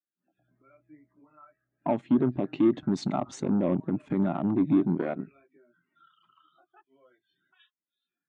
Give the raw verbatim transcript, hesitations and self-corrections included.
Auf jedem Paket müssen Absender und Empfänger angegeben werden.